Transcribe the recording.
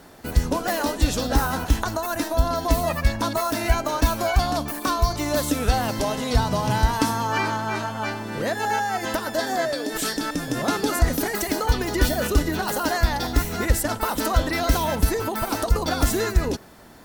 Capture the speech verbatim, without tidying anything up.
O leão de Judá, adore como, adore adorador, aonde estiver pode adorar. Eita Deus, vamos em frente em nome de Jesus de Nazaré. Isso é pastor Adriano ao vivo para todo o Brasil.